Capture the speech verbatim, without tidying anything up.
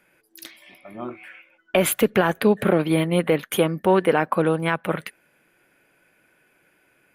Este plato proviene del tiempo de la colonia portuguesa.